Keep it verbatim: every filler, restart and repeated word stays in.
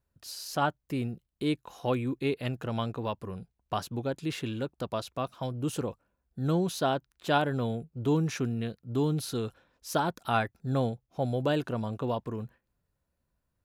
सात तीन एक हो यू.ए.एन. क्रमांक वापरून पासबुकांतली शिल्लक तपासपाक हांव दुसरो णव सात चार णव दोन शुन्य दोन स सात आठ णव हो मोबायल क्रमांक वापरून